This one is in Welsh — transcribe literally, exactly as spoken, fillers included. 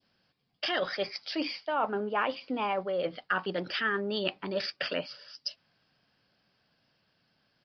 Cewch eich trwytho mewn iaith newydd a fydd yn canu yn eich clust.